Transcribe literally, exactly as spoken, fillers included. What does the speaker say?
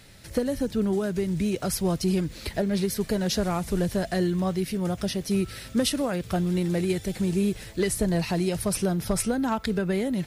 ثلاثة نواب بأصواتهم. المجلس كان شرع الثلاثاء الماضي في مناقشة مشروع قانون المالية التكميلي للسنة الحالية فصلا فصلا عقب بيان